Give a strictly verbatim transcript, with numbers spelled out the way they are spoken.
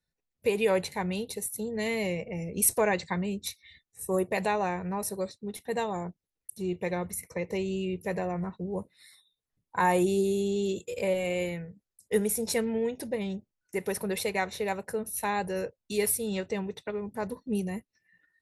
periodicamente, assim, né? é, esporadicamente, foi pedalar. Nossa, eu gosto muito de pedalar, de pegar uma bicicleta e pedalar na rua. Aí é, eu me sentia muito bem. Depois, quando eu chegava, chegava cansada. E assim, eu tenho muito problema para dormir, né?